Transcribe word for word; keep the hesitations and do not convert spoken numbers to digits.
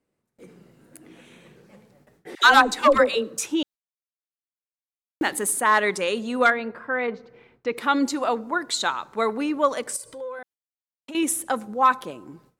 On October eighteenth, that's a Saturday, you are encouraged to come to a workshop where we will explore the pace of walking